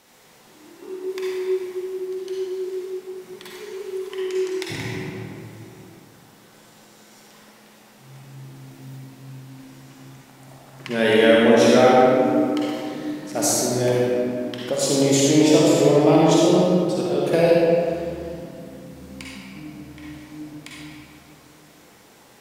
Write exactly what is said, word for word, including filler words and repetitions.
Nej, možná zase got some new screenshots if you want to manage them. Is that okay?